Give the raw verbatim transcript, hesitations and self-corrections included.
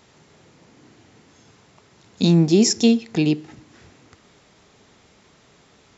индийский клип